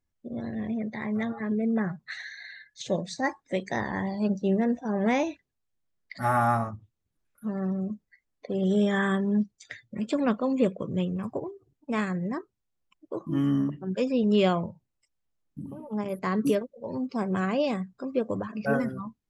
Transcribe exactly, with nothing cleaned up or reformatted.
À, hiện tại anh đang làm bên mảng sổ sách với cả hành chính văn phòng ấy. À, Ờ, thì à, nói chung là công việc của mình nó cũng nhàn lắm, cũng không ừm, làm cái gì nhiều, cũng một ngày tám tiếng cũng thoải mái. À, công việc của bạn thế ờ, nào?